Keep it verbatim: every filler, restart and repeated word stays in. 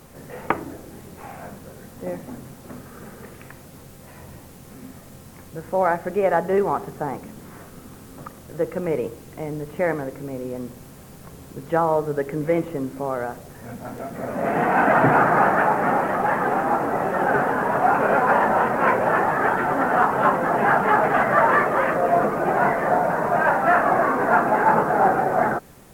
There. Before I forget, I do want to thank the committee and the chairman of the committee and the jaws of the convention for uh,